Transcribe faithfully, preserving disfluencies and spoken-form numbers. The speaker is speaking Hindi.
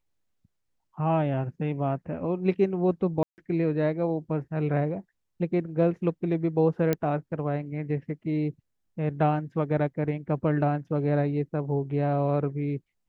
हाँ यार सही बात है। और लेकिन वो तो बॉयज के लिए हो जाएगा, वो पर्सनल रहेगा। लेकिन गर्ल्स लोग के लिए भी बहुत सारे टास्क करवाएंगे, जैसे कि डांस वगैरह करें, कपल डांस वगैरह ये सब हो गया। और भी